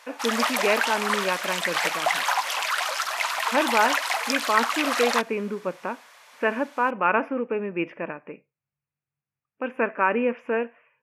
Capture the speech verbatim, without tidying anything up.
कुंभ की गैर कानूनी यात्राएं कर चुका था। हर बार ये पाँच सौ रुपये का तेंदुपत्ता सरहद पार बारह सौ रुपये में बेच कर आते, पर सरकारी अफसर